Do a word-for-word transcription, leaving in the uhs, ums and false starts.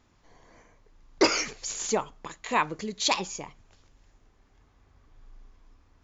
все пока выключайся